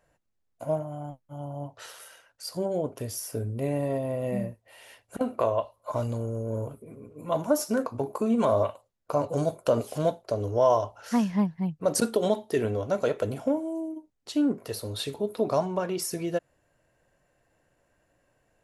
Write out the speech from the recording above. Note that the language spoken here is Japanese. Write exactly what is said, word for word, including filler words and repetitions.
ああ、そうですうん、ね。なんか、あのーまあ、まずなんか僕今か思った、思ったのは、はいはいはい。まあ、ずっと思ってるのは、なんかやっぱ日本人ってその仕事頑張りすぎだ